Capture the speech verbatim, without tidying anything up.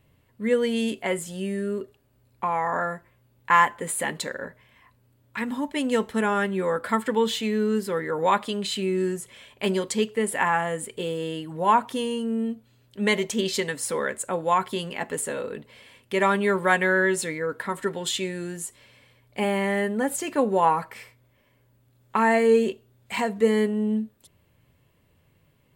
really as you are at the center. I'm hoping you'll put on your comfortable shoes or your walking shoes, and you'll take this as a walking meditation of sorts, a walking episode. Get on your runners or your comfortable shoes, and let's take a walk. I have been